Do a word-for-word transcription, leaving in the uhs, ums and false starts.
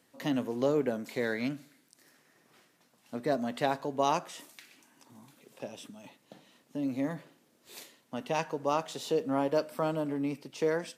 what kind of a load I'm carrying. I've got my tackle box. I'll get past my thing here. My tackle box is sitting right up front underneath the chairs.